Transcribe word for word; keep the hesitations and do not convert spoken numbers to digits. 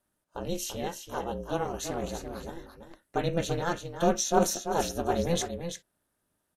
Alícia abandona la seva germana per imaginar tots els esdeveniments